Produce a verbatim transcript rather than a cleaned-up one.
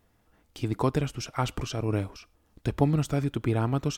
και ειδικότερα στους άσπρους αρουραίους. Το επόμενο στάδιο του πειράματος